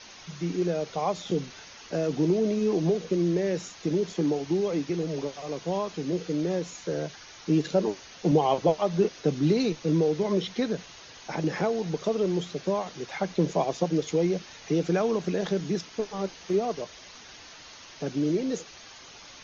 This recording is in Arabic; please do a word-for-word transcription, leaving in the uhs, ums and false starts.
إلى تعصب جنوني، وممكن ناس تموت في الموضوع، يجي لهم غلطات، وممكن ناس يتخانقوا مع بعض. طب ليه؟ الموضوع مش كده. هنحاول بقدر المستطاع نتحكم في اعصابنا شويه. هي في الاول وفي الاخر دي صناعه رياضه. طب منين